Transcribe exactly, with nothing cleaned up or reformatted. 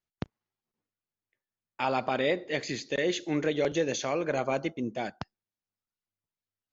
A la paret existeix un rellotge de sol gravat i pintat.